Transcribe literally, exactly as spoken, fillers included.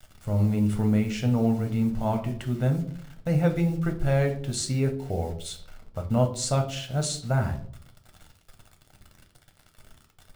From information already imparted to them, they have been prepared to see a corpse, but not such as that.